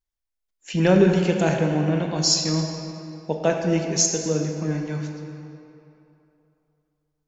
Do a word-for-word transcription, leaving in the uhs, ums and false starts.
فینال لیگ قهرمانان آسیا با قتل یک استقلالی پایان یافت.